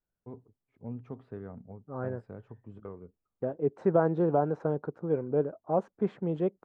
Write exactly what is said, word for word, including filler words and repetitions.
O- Onu çok seviyorum. O Aynen. mesela çok güzel oluyor. Ya eti bence ben de sana katılıyorum. Böyle az pişmeyecek